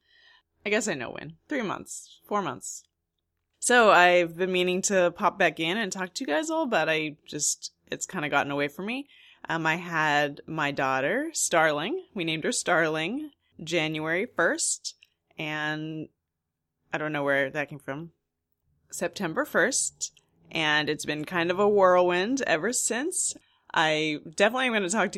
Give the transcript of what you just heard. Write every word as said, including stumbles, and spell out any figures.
I guess I know when. Three months. Four months. So I've been meaning to pop back in and talk to you guys all, but I just, it's kind of gotten away from me. Um, I had my daughter, Starling. We named her Starling January first. And I don't know where that came from. September first. And it's been kind of a whirlwind ever since. I definitely am going to talk to